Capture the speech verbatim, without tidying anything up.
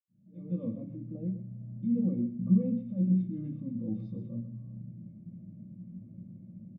Victor or Patrick playing. Either way, great fight experience from both so far.